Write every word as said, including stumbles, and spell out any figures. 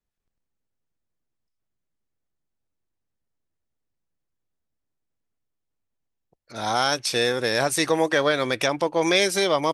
Ah, chévere. Es así como que, bueno, me quedan pocos meses, vamos